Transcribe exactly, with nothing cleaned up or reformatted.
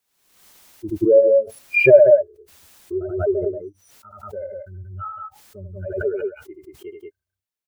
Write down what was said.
Red shadows, like lace after a knot from my